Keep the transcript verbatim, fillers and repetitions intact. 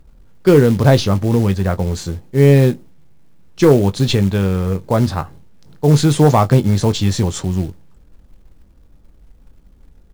个人不太喜欢波洛维这家公司，因为就我之前的观察，公司说法跟营收其实是有出入的。